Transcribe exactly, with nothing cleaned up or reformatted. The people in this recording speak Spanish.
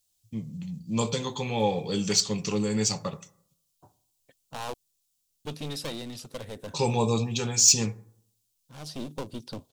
No tengo como el descontrol en esa parte. Ah, ¿lo tienes ahí en esa tarjeta? Como dos millones cien. Ah, sí, poquito.